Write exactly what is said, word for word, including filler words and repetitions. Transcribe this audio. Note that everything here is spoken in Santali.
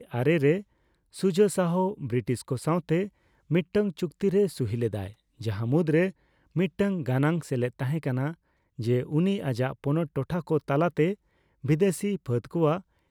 ᱟᱨᱮ ᱨᱮ, ᱥᱩᱡᱟ ᱥᱟᱦᱚ ᱵᱨᱤᱴᱤᱥ ᱠᱚ ᱥᱟᱣᱛᱮ ᱢᱤᱫᱴᱟᱝ ᱪᱩᱠᱛᱤ ᱨᱮ ᱥᱩᱦᱤ ᱞᱮᱫᱟᱭ, ᱡᱟᱦᱟ ᱢᱩᱫᱽᱨᱮ ᱢᱤᱫᱴᱟᱝ ᱜᱟᱱᱟᱝ ᱥᱮᱞᱮᱫ ᱛᱟᱦᱮ ᱠᱟᱱᱟ ᱡᱮ ᱩᱱᱤ ᱟᱡᱟᱜ ᱯᱚᱱᱚᱛ ᱴᱚᱴᱷᱟ ᱠᱚ ᱛᱟᱞᱟᱛᱮ ᱵᱤᱫᱮᱥᱤ ᱯᱷᱟᱹᱫ ᱠᱚᱣᱟᱜ